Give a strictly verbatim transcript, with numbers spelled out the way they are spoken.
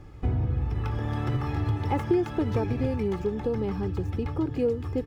S P S Punjabi ਦੇ ਨਿਊਜ਼ਰੂਮ ਤੋਂ ਮੈਂ ਹਾਂ ਜਸਦੀਪ ਕੌਰ ਗਿੱਲ ਤੇ